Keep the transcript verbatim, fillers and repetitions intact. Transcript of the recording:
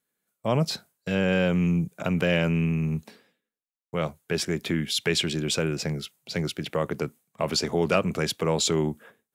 on it. Um, and then, well, basically two spacers either side of the single, single speed sprocket that obviously hold that in place, but also